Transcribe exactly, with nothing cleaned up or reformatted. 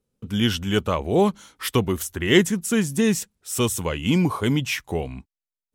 лишь для того, чтобы встретиться здесь со своим хомячком.